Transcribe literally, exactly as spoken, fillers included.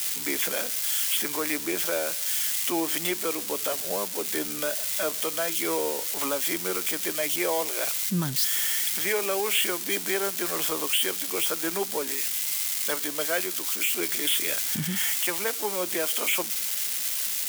Μπήθρα, στην Κολυμπήθρα του Δνήπερου ποταμού, από, την, από τον Άγιο Βλαδίμηρο και την Αγία Όλγα. Μάλιστα. Δύο λαούς οι οποίοι πήραν την Ορθοδοξία από την Κωνσταντινούπολη, από τη Μεγάλη του Χριστού Εκκλησία. Mm-hmm. Και βλέπουμε ότι αυτός ο